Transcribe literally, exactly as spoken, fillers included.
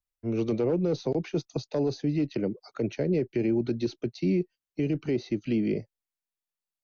Международное сообщество стало свидетелем окончания периода деспотии и репрессий в Ливии.